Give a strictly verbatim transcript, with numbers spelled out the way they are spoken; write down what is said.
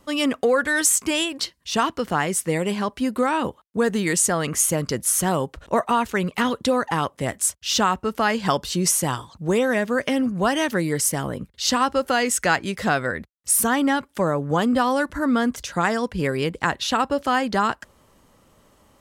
million orders stage? Shopify's there to help you grow. Whether you're selling scented soap or offering outdoor outfits, Shopify helps you sell. Wherever and whatever you're selling, Shopify's got you covered. Sign up for a one dollar per month trial period at shopify dot com.